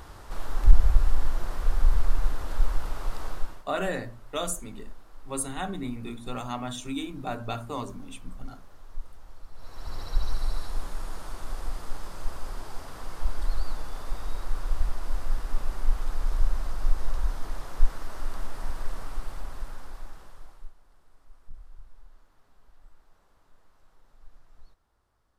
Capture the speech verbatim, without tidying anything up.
آره راست میگه. واسه همین این دکترها همش روی این بدبختا آزمایش میکنن.